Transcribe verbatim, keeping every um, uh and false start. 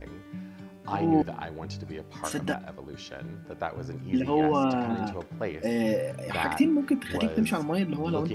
I knew that I wanted to be a part of that evolution, that that was an easy اللي yes to هو come into a place آه، that حاجتين ممكن تخليك تمشي على was المية اللي هو لو